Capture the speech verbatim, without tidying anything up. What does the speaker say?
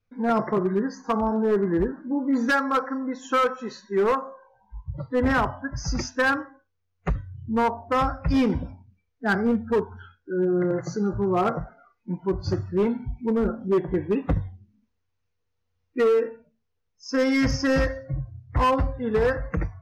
ne yapabiliriz? Tamamlayabiliriz. Bu bizden bakın bir search istiyor. İşte ne yaptık? Sistem nokta in, yani input e, sınıfı var. Input stream. Bunu getirdik. Ve S Y S out ile